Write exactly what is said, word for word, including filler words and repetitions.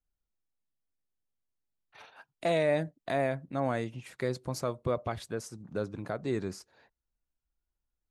É, é, não, aí a gente fica responsável pela parte dessas das brincadeiras.